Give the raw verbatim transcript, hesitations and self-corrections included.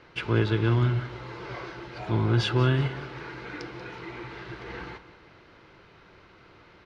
Which way is it going? It's going this way.